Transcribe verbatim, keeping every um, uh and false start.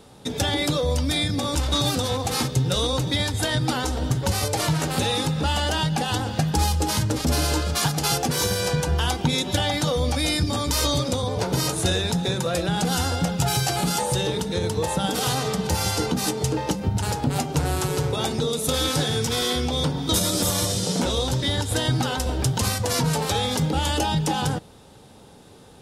Traigo mi montuno, no pienses más, ven para acá. Aquí traigo mi montuno, sé que bailará, sé que gozará. Cuando suene mi montuno, no pienses más, ven para acá.